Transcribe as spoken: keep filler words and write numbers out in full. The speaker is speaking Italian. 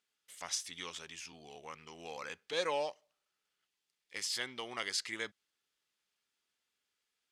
fastidiosa di suo quando vuole, però essendo una che scrive